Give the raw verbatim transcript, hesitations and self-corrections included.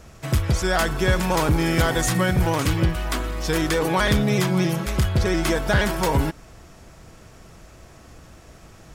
Say I get money, I dey spend money. Say you dey whine me, me. Say you get time for me.